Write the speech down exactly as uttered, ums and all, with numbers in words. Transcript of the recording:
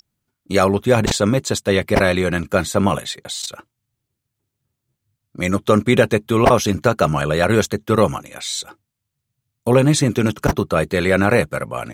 ja ollut jahdissa metsästäjäkeräilijöiden kanssa Malesiassa. Minut on pidätetty Laosin takamailla ja ryöstetty Romaniassa. Olen esiintynyt katutaiteilijana Reeperbahnin